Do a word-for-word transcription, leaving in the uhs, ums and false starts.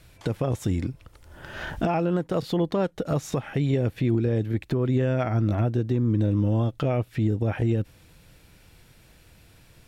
تفاصيل. أعلنت السلطات الصحية في ولاية فيكتوريا عن عدد من المواقع في ضاحية